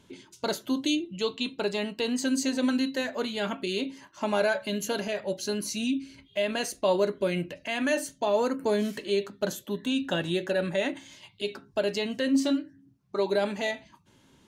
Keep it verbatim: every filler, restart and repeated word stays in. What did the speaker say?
प्रस्तुति जो कि प्रेजेंट टेंस से संबंधित है, और यहाँ पे हमारा आंसर है option C M S power point. M S power point एक प्रस्तुति कार्यक्रम है, एक प्रेजेंटेशन प्रोग्राम है